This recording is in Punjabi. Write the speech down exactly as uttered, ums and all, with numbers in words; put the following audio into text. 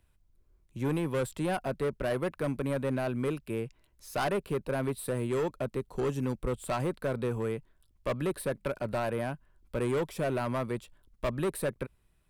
ਯੂਨੀਵਰਸਿਟੀਆਂ ਅਤੇ ਪ੍ਰਾਈਵੇਟ ਕੰਪਨੀਆਂ ਦੇ ਨਾਲ ਮਿਲ ਕੇ ਸਾਰੇ ਖੇਤਰਾਂ ਵਿੱਚ ਸਹਿਯੋਗ ਅਤੇ ਖੋਜ ਨੂੰ ਪ੍ਰੋਤਸਾਹਿਤ ਕਰਦੇ ਹੋਏ ਪਬਲਿਕ ਸੈਕਟਰ ਅਦਾਰਿਆਂ, ਪ੍ਰਯੋਗਸ਼ਾਲਾਵਾਂ ਵਿੱਚ ਪਬਲਿਕ ਸੈਕਟਰ